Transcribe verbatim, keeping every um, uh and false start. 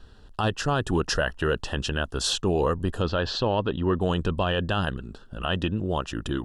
I tried to attract your attention at the store because I saw that you were going to buy a diamond, and I didn't want you to.